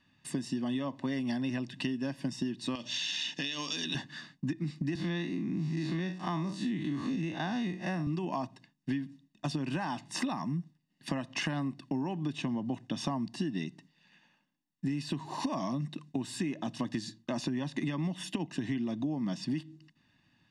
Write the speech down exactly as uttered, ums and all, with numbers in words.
offensiv, han gör poäng, han är helt okej defensivt, så det, det som är, annars, det är ju ändå att vi, alltså rädslan för att Trent och Robertson var borta samtidigt, det är så skönt att se att faktiskt, alltså jag, ska, jag måste också hylla Gomez. Vi,